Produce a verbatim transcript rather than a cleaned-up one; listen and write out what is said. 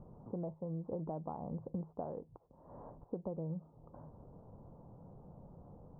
submissions and deadlines and start submitting.